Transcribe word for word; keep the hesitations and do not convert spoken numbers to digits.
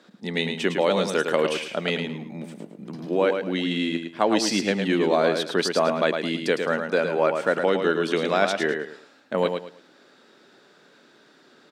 You mean Jim Boylan's their coach? I mean, what we, how we see him utilize Chris Dunn might be different than what Fred Hoiberg was doing last year. And what